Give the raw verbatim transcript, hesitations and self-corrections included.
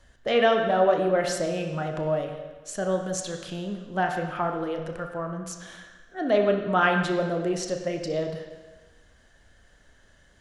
"They don't know what you are saying, my boy," said old Mister King, laughing heartily at the performance, "and they wouldn't mind you in the least if they did."